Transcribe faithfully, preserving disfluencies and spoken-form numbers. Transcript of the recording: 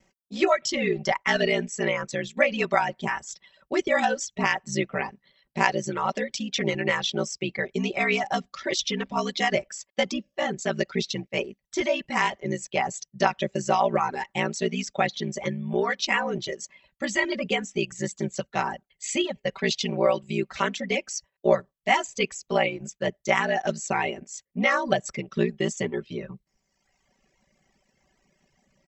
You're tuned to Evidence and Answers radio broadcast with your host, Pat Zukeran. Pat is an author, teacher, and international speaker in the area of Christian apologetics, the defense of the Christian faith. Today, Pat and his guest, Doctor Fazal Rana, answer these questions and more challenges presented against the existence of God. See if the Christian worldview contradicts or best explains the data of science. Now let's conclude this interview.